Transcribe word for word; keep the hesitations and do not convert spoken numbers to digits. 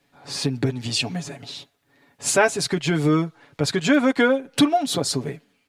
C'est une bonne vision, mes amis. Ça, c'est ce que Dieu veut, parce que Dieu veut que tout le monde soit sauvé.